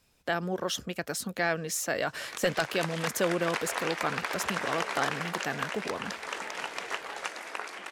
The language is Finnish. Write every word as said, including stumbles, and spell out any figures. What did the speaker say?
tämä murros, mikä tässä on käynnissä, ja sen takia mun mielestä se uuden opiskelu kannattaisi niin aloittaa ennen tänään kuin huomenna.